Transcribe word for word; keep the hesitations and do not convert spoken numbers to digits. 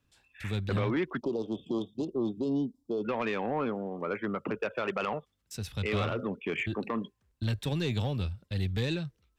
Tout va bien. Eh bah oui, écoutez, là je suis au, Zé- au Zénith d'Orléans et on, voilà, je vais m'apprêter à faire les balances. Ça se prépare. Et voilà, donc je suis content. De... La tournée est grande, elle est belle.